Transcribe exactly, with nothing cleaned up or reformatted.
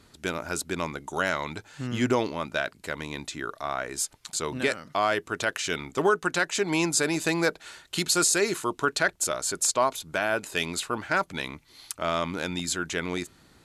been has been on the ground. Mm. You don't want that coming into your eyes. So no. get eye protection. The word protection means anything that keeps us safe or protects us. It stops bad things from happening. Um, and these are generally